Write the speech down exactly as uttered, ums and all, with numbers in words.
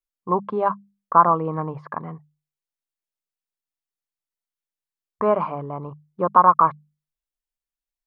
Lukija Karoliina Niskanen. Perheelleni, jota rakastan.